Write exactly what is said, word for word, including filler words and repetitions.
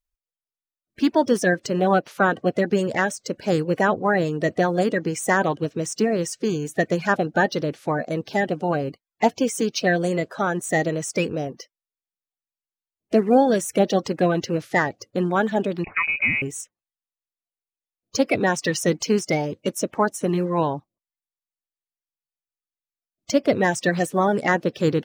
People deserve to know up front what they're being asked to pay without worrying that they'll later be saddled with mysterious fees that they haven't budgeted for and can't avoid, F T C Chair Lina Khan said in a statement. The rule is scheduled to go into effect in one hundred days. Ticketmaster said Tuesday it supports the new rule. Ticketmaster has long advocated